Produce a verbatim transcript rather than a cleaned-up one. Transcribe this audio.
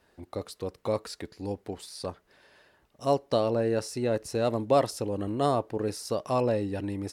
kaksituhattakaksikymmentä lopussa. Alta Aleja sijaitsee aivan Barcelonan naapurissa Aleja-nimisessä